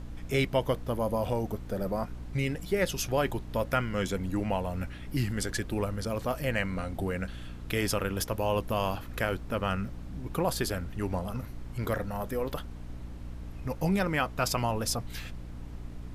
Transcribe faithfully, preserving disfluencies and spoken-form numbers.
ei pakottavaa, vaan houkuttelevaa, niin Jeesus vaikuttaa tämmöisen Jumalan ihmiseksi tulemiselta enemmän kuin keisarillista valtaa käyttävän klassisen Jumalan inkarnaatiolta. No ongelmia tässä mallissa.